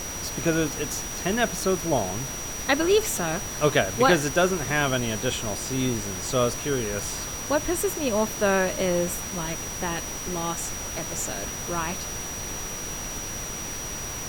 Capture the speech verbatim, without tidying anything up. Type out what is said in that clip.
It's because it's, it's ten episodes long. I believe so. Okay, because what? It doesn't have any additional seasons, so I was curious. What pisses me off, though, is, like, that last episode, right?